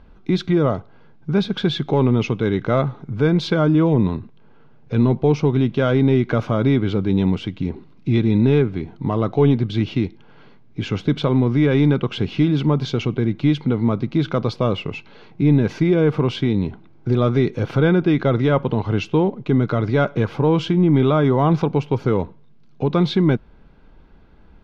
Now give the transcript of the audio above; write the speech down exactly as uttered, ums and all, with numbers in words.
ή σκληρά, δεν σε ξεσηκώνουν εσωτερικά, δεν σε αλλοιώνουν. Ενώ πόσο γλυκιά είναι η καθαρή βυζαντινή μουσική. Ειρηνεύει, μαλακώνει την ψυχή. Η σωστή ψαλμοδία είναι το ξεχύλισμα της εσωτερικής πνευματικής καταστάσεως. Είναι θεία εφροσύνη. Δηλαδή εφραίνεται η καρδιά από τον Χριστό και με καρδιά εφρόσυνη μιλάει ο άνθρωπος στο Θεό. Όταν συμμετέχει